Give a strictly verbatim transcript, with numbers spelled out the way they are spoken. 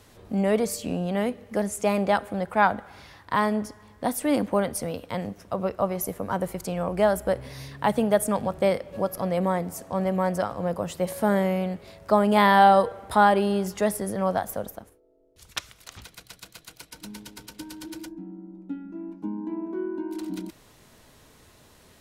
notice you, you know? You got to stand out from the crowd. And that's really important to me, and obviously from other fifteen-year-old girls, but I think that's not what they're, what's on their minds. On their minds are, oh my gosh, their phone, going out, parties, dresses, and all that sort of stuff.